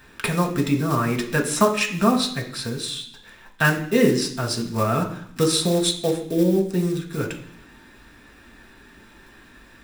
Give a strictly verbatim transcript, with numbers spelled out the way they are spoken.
cannot be denied that such does exist and is, as it were, the source of all things good.